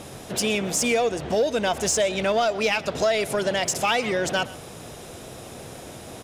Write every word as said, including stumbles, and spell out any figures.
Team C E O that's bold enough to say, you know what, we have to play for the next five years, not